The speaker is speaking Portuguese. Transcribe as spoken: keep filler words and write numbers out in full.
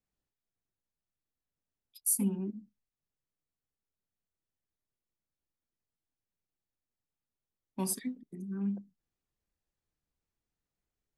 Sim. Com certeza.